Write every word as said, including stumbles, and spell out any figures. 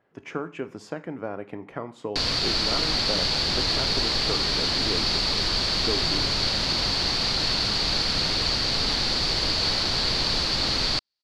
The Church of the Second Vatican Council is not in fact the Catholic Church of the ages. Go to